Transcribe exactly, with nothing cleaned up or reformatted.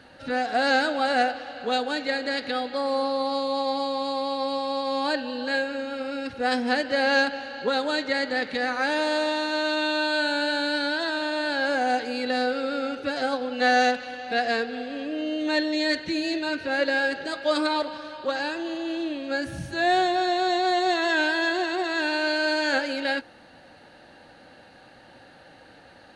فآوى ووجدك ضالا فهدى ووجدك عائلا فأغنى فأما اليتيم فلا تقهر وأما السائل